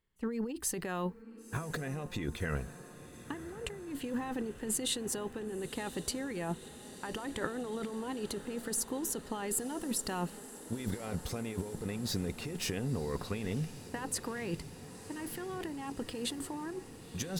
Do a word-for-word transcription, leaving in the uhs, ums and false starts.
three weeks ago. How can I help you, Karen? I'm wondering if you have any positions open in the cafeteria. I'd like to earn a little money to pay for school supplies and other stuff. We've got plenty of openings in the kitchen or cleaning. That's great. Can I fill out an application form? Just